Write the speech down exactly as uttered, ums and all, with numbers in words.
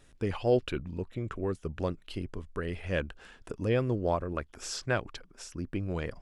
They halted, looking towards the blunt cape of Bray Head that lay on the water like the snout of a sleeping whale.